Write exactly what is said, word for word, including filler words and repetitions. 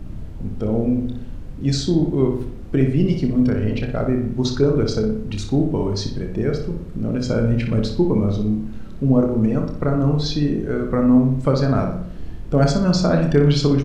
Então, isso uh, previne que muita gente acabe buscando essa desculpa ou esse pretexto, não necessariamente uma desculpa, mas um, um argumento para não se, uh, para não fazer nada. Então, essa mensagem em termos de saúde